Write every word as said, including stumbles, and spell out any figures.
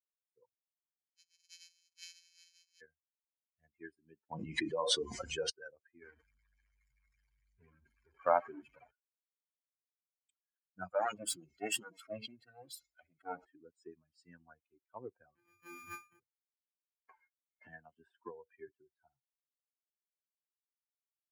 And here's the midpoint. You could also adjust that up here in the properties bar. Now, if I want to do some additional tweaking to this, I can go to, let's say, my C M Y K color palette, and I'll just scroll up here to the top.